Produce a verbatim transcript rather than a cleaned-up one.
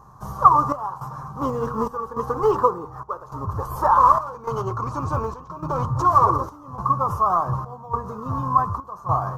そうです。ミニ肉味噌のせ味噌にこに私もください。ミニ肉味噌のせ味噌にこにどいっちょ。私にもください。大盛りでににんまえください。